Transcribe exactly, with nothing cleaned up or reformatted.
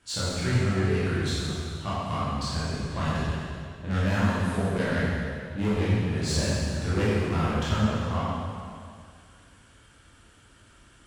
Some three hundred acres of hop vines have been planted and are now in full bearing, yielding, it is said, at the rate of about a ton of hop.